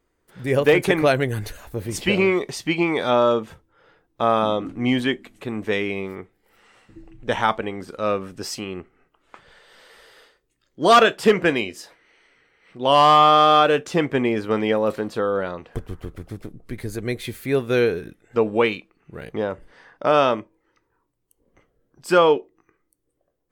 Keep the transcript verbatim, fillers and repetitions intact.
The elephants they can, are climbing on top of each speaking, other. Speaking of um, music conveying the happenings of the scene, a lot of timpanis. Lot of timpanis when the elephants are around. Because it makes you feel the... The weight. Right. Yeah. Um. So,